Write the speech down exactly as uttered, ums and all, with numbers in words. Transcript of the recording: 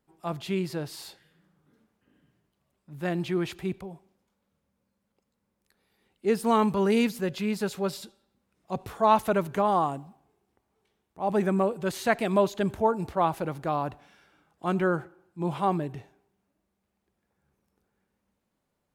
of Jesus than Jewish people. Islam believes that Jesus was a prophet of God, probably the, mo- the second most important prophet of God under Muhammad.